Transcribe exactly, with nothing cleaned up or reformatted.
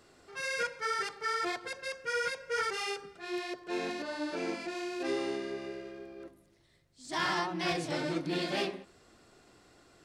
Jamais je n'oublierai